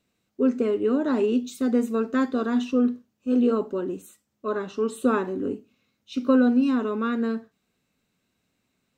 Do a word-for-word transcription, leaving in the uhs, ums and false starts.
Ulterior, aici s-a dezvoltat orașul Heliopolis, orașul soarelui, și colonia romană